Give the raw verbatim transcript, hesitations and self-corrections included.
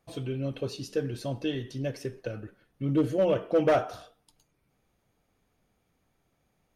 de notre système de santé est inacceptable. Nous devons la combattre.